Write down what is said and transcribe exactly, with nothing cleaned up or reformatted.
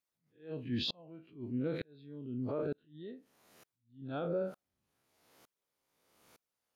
perdu sans retour une occasion de nous rapatrier, dit Nab.